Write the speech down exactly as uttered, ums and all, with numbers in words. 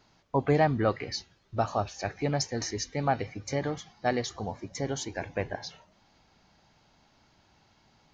Opera en bloques, bajo abstracciones del sistema de ficheros tales como ficheros y carpetas.